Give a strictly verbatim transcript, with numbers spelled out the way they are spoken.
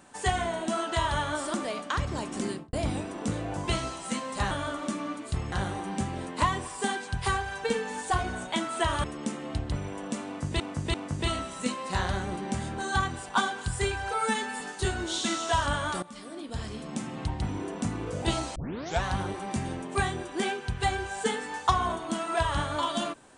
Settle down. Someday I'd like to live there. Busy town um, has such happy sights and sounds. Big, big, busy town, lots of secrets to be found. Don't tell anybody. Busy town.